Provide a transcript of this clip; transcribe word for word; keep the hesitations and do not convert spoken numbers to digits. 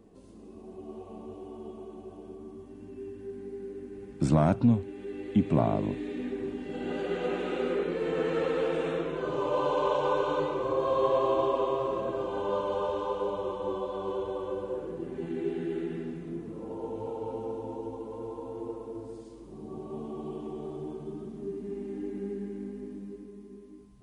Zlatno i plavo.